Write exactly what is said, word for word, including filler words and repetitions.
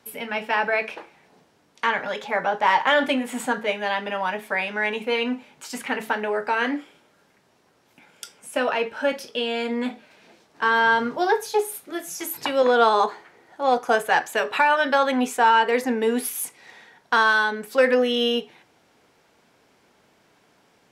in my fabric. I don't really care about that. I don't think this is something that I'm going to want to frame or anything. It's just kind of fun to work on. So I put in, um, well, let's just, let's just do a little, a little close up. So Parliament Building we saw, there's a moose, um, fleur-de-lis,